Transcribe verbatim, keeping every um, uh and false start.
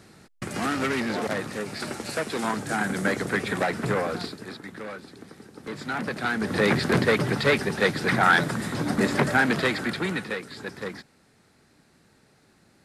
One of the reasons why it takes such a long time to make a picture like Jaws is because it's not the time it takes to take the take that takes the time. It's the time it takes between the takes that takes